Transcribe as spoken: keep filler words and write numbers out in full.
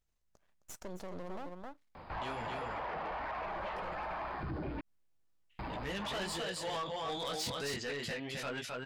Sıkıntı olur mu? Yok yok. Benim sadece o an onu açıklayacak, kendimi ifade ifade